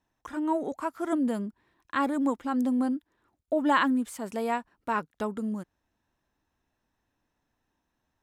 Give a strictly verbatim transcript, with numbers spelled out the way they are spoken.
अख्राङाव अखा खोरोमदों आरो मोफ्लामदोंमोन, अब्ला आंनि फिसाज्लाया बाग्दावदोंमोन।